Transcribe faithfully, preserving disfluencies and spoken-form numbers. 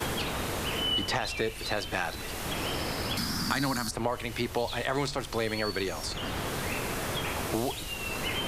You test it, it tests badly. I know what happens to marketing people. I, everyone starts blaming everybody else.